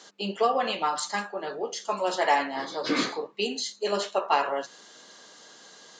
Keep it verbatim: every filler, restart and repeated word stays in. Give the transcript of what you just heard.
Inclou animals tan coneguts com les aranyes, els escorpins i les paparres.